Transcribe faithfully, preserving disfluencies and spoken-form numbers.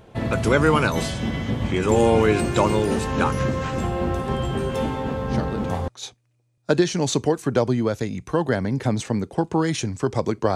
But to everyone else, she is always Donald's duck. Charlotte talks. Additional support for W F A E programming comes from the Corporation for Public Broadcasting.